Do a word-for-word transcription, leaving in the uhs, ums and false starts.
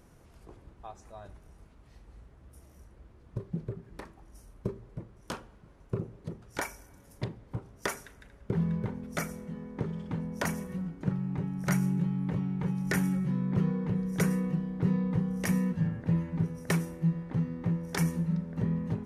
Passt rein.